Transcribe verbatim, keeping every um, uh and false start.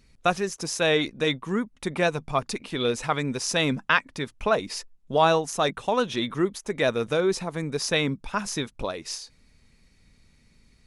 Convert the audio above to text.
That is to say, they group together particulars having the same active place, while psychology groups together those having the same passive place.